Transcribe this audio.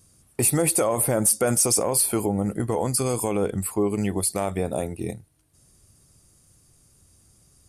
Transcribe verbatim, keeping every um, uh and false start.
Ich möchte auf Herrn Spencers Ausführungen über unsere Rolle im früheren Jugoslawien eingehen.